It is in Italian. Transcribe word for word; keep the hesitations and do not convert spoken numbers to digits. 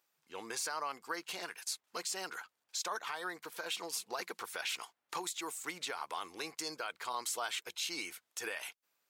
You'll miss out on great candidates like Sandra. Start hiring professionals like a professional. Post your free job on linkedin dot com slash achieve today.